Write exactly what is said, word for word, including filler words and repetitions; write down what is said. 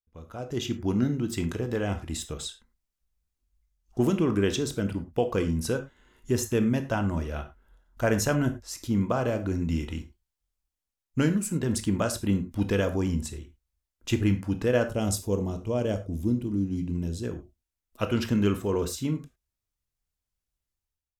păcate și punându-ți încrederea în Hristos. Cuvântul grecesc pentru pocăință este metanoia, care înseamnă schimbarea gândirii. Noi nu suntem schimbați prin puterea voinței, ci prin puterea transformatoare a cuvântului lui Dumnezeu, atunci când îl folosim